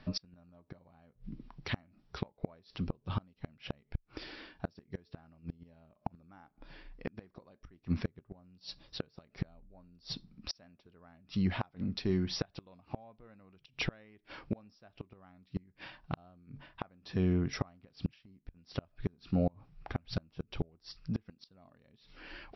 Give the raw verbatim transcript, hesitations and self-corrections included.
and then they'll go out counterclockwise to build the honeycomb shape as it goes down on the uh, on the map. It, they've got like pre-configured ones, so it's like uh, one's centered around you having to settle on a harbor in order to trade, one settled around you um, having to try and get some sheep and stuff because it's more kind of centered towards different scenarios.